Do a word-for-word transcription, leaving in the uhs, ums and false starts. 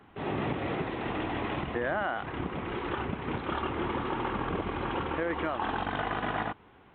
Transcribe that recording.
Yeah. Here he comes.